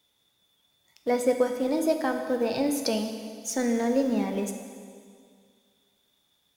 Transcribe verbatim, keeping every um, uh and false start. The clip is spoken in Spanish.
Las ecuaciones de campo de Einstein son no lineales.